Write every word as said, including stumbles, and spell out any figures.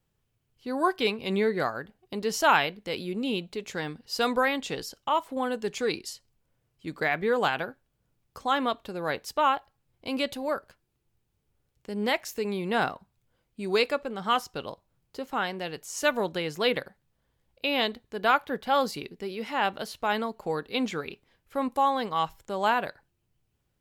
You're working in your yard and decide that you need to trim some branches off one of the trees. You grab your ladder, climb up to the right spot, and get to work. The next thing you know, you wake up in the hospital to find that it's several days later, and the doctor tells you that you have a spinal cord injury from falling off the ladder.